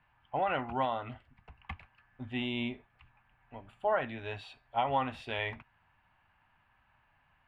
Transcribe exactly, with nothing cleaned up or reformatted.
I want to run the, well, before I do this, I want to say